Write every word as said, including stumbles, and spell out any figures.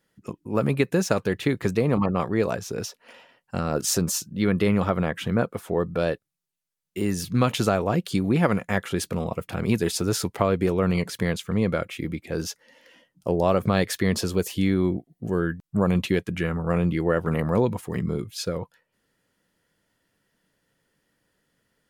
let me get this out there too, because Daniel might not realize this, uh, since you and Daniel haven't actually met before, but as much as I like you, we haven't actually spent a lot of time either. So this will probably be a learning experience for me about you, because a lot of my experiences with you were run into you at the gym or run into you wherever in Amarillo before you moved. So